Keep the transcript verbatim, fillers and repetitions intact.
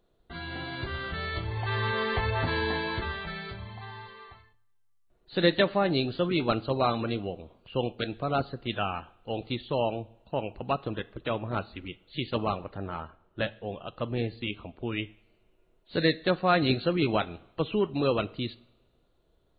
เสด็จเจ้าฟ้าหญิงสวีวรรณสว่างมณีวงศ์ทรงเป็นพระราชธิดาองค์ที่สองของพระบาทสมเด็จพระเจ้ามหาสิริศรีสว่างวัฒนาและองค์อัครมเหสีคำพุยเสด็จเจ้าฟ้าหญิงสวีวรรณประสูติเมื่อวันที่